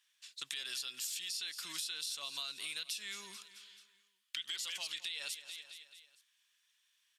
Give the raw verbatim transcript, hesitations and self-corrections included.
Så bliver det sådan fisse, kusse, sommeren enogtyve. Hvem, så får vi D S.